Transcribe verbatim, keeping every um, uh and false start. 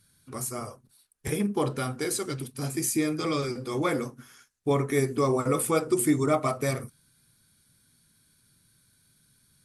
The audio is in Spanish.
pasado. Es importante eso que tú estás diciendo, lo de tu abuelo, porque tu abuelo fue tu figura paterna.